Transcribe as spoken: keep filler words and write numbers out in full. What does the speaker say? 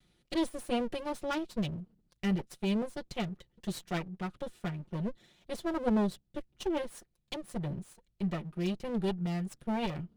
It is the same thing as lightning, and its famous attempt to strike Doctor Franklin is one of the most picturesque incidents in that great and good man's career.